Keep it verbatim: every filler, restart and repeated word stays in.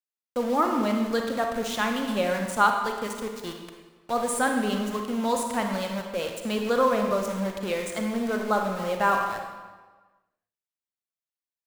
The warm wind lifted up her shining hair and softly kissed her cheek, while the sunbeams, looking most kindly in her face, made little rainbows in her tears and lingered lovingly about her.